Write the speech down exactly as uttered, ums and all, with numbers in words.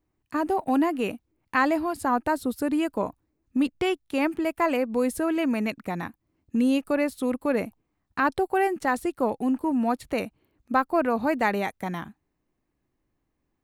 ᱟᱫᱚ ᱚᱱᱟᱜᱮ ᱟᱞᱮᱦᱚᱸ ᱥᱟᱶᱛᱟ ᱥᱩᱥᱟᱹᱨᱤᱭᱟᱹ ᱠᱚ ᱢᱤᱫᱴᱮᱡ ᱠᱮᱢᱯ ᱞᱮᱠᱟᱞᱮ ᱵᱟᱹᱭᱥᱟᱹᱣ ᱞᱮ ᱢᱮᱱᱮᱫ ᱠᱟᱱᱟ ᱱᱤᱭᱟᱹ ᱠᱚᱨᱮ ᱥᱩᱨ ᱠᱚᱨᱮ ᱟᱛᱳ ᱠᱚᱨᱮᱱ ᱪᱟᱹᱥᱤ ᱠᱚ ᱩᱱᱠᱩ ᱢᱚᱸᱡᱽᱛᱮ ᱵᱟᱠᱚ ᱨᱚᱦᱚᱭ ᱫᱟᱲᱮᱭᱟᱜ ᱠᱟᱱᱟ ᱾